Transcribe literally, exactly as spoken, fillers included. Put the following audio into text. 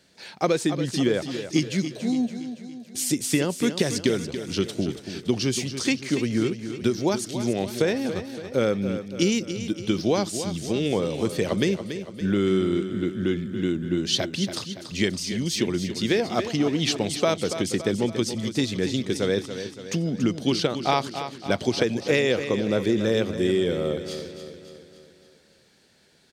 Ah bah c'est ah le bah multivers. multivers. Et, Et du coup, c'est, c'est un peu casse-gueule, je trouve. Donc je suis très curieux de voir ce qu'ils vont en faire euh, et de, de voir s'ils vont euh, refermer le, le, le, le, le chapitre du M C U sur le multivers. A priori, je pense pas, parce que c'est tellement de possibilités. J'imagine que ça va être tout le prochain arc, la prochaine ère, comme on avait l'ère des... Euh,